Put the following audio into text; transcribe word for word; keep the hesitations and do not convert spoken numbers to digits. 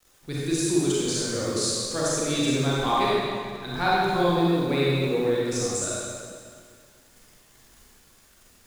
With this foolishness arose, thrust the beads into my pocket, and paddled home in the waning glory of the sunset.